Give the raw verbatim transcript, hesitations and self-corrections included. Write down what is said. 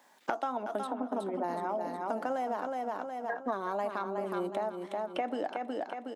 เราต้องเป็นคนชอบทำขนมอยู่แล้วต้องก็เลยแบบหาอะไรทำอะไรทำแก้แก้เบื่อแก้เบื่อแก้เบื่อ